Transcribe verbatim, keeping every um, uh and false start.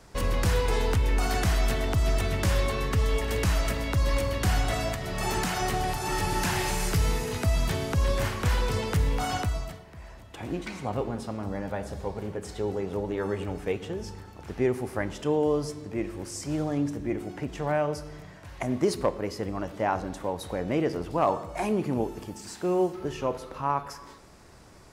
Don't you just love it when someone renovates a property but still leaves all the original features? Like the beautiful French doors, the beautiful ceilings, the beautiful picture rails. And this property is sitting on one thousand twelve square metres as well. And you can walk the kids to school, the shops, parks.